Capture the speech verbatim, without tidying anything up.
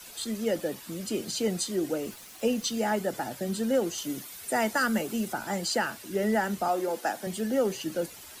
事业的体检限制为 A G I 的 百分之六十， 在大美丽法案下仍然保有 百分之六十 的